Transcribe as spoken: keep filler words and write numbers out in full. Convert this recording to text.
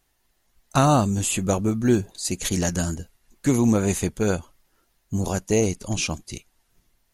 Ah ! monsieur Barbe-Bleue, s'écrie la Dinde, que vous m'avez fait peur ! Mouratet est enchanté.